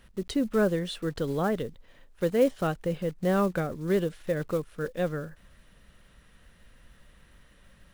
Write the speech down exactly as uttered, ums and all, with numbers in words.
The two brothers were delighted, for they thought they had now got rid of Ferko for ever.